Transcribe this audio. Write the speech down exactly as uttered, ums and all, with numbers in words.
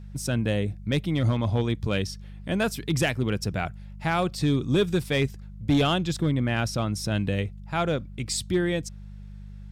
Sunday, making your home a holy place. And that's exactly what it's about. How to live the faith beyond just going to Mass on Sunday, how to experience